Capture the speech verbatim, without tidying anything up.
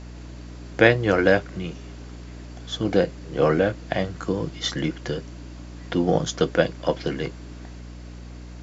Bend your left knee so that your left ankle is lifted towards the back of the leg.